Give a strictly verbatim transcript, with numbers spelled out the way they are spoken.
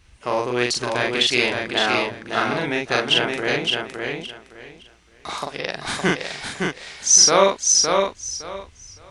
all the way to the package game. Now, I'm gonna make that jump right, jump right. Oh yeah, oh yeah. so, so, so.